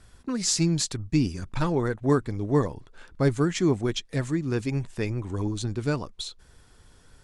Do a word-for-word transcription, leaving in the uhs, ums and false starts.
There seems to be a power at work in the world, by virtue of which every living thing grows and develops.